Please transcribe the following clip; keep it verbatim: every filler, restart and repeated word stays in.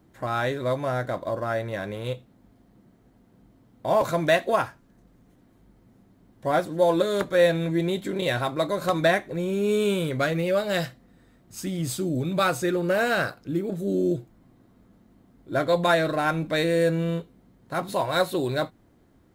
price แล้วมากับอะไรเนี่ยอันนี้อ๋อคัมแบ็กว่ะ price bowler เป็นวินิจูเนียครับแล้วก็คัมแบ็กนี่ใบนี้ว่าไงสี่ศูนย์บาร์เซโลนาลิเวอร์พูลแล้วก็ใบรันเป็นทับสองห้าศูนย์ครับ